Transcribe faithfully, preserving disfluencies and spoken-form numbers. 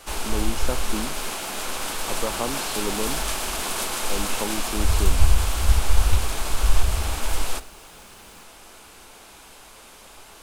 Marisa P, Abraham Solomon, and Chong Joo Jin.